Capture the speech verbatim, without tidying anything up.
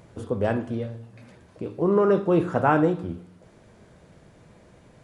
उसको बयान किया कि उन्होंने कोई खता नहीं की।